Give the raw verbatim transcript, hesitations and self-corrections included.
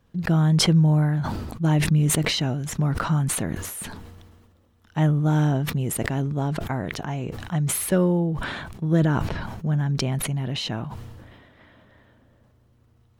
gone to more live music shows, more concerts. I love music. I love art. I, I'm so lit up when I'm dancing at a show.